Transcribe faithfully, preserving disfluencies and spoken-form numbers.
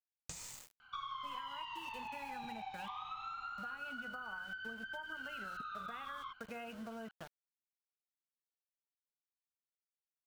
The Iraqi Interior Minister, Bayan Jabbar, was a former leader of Badr Brigade militia.